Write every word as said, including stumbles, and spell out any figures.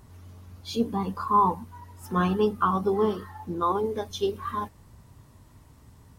She backed home, smiling all the way, knowing that she had